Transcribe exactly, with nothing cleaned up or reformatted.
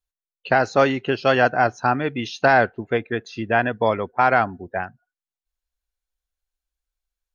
کسایی که شاید از همه بیشتر تو فکر چیدن بال و پرم بودن